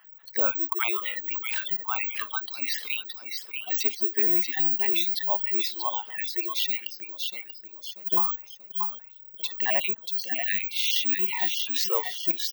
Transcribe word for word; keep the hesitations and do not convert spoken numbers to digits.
Though the ground had been cut away from under his feet, as if the very foundations of his life had been shaken. Why? Why? Today was the day she had herself fixed